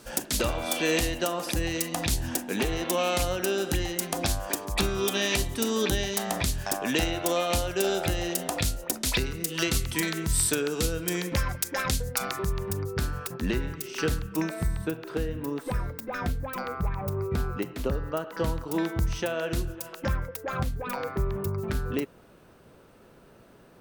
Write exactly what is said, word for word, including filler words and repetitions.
Dansez, dansez, les bras levés. Tournez, tournez, les bras levés. Et l'étui se remue. Les cheveux se trémoussent. Les tomates en groupe chaloupent. Les